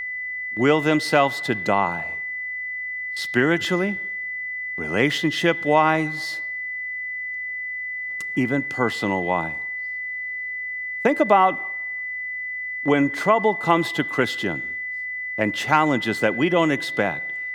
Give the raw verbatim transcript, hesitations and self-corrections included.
will themselves to die, spiritually, relationship-wise, even personal-wise. Think about when trouble comes to Christians and challenges that we don't expect.